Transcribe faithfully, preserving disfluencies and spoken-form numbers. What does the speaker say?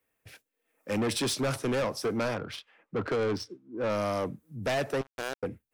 And there's just nothing else that matters, because uh, bad things happen.